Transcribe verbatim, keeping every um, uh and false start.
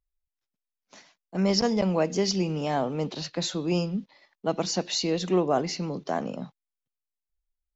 A més el llenguatge és lineal, mentre que sovint la percepció és global i simultània.